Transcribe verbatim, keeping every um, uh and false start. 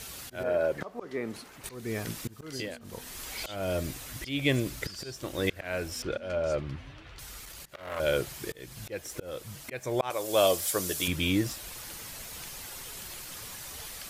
Um, a couple of games toward the end, including yeah. Um, Deegan consistently has um, uh, gets the gets a lot of love from the D Bs.